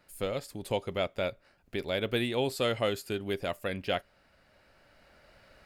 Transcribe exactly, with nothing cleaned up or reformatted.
first. We'll talk about that a bit later. But he also hosted with our friend Jack